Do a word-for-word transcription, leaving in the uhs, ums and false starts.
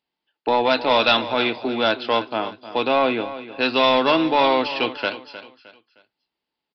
بابت آدم‌های خوب اطرافم خدایا هزاران بار شکرت.